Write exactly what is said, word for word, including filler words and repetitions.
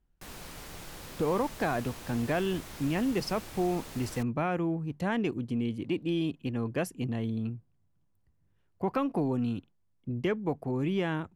to o rokka dokkal ngal nyalnde sappo Disembaru hitande ujineje ɗiɗi e nogas e nayi. Ko kanko woni debbo Koriya